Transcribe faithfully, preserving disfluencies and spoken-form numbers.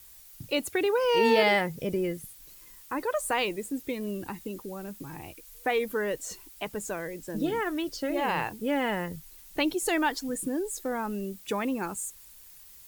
It's pretty weird. Yeah, it is. I gotta say, this has been, I think, one of my favourite episodes. And yeah, me too. Yeah. Yeah. Thank you so much, listeners, for um joining us.